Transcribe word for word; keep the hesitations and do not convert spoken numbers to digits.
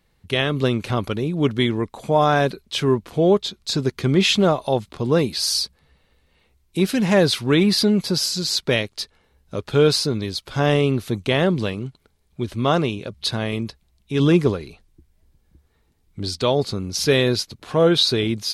gambling company would be required to report to the Commissioner of Police if it has reason to suspect a person is paying for gambling with money obtained illegally. Miz Dalton says the proceeds